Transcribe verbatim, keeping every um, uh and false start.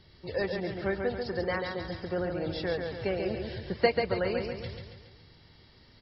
Urgent improvements to the National Disability Insurance Scheme. The sector believes